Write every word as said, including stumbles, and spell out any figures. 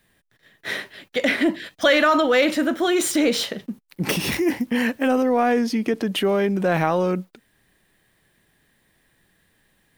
Get, play it on the way to the police station. And otherwise, you get to join the Hallowed